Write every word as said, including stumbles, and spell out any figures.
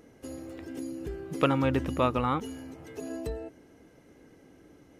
இப்போ நம்ம எடுத்து பார்க்கலாம்.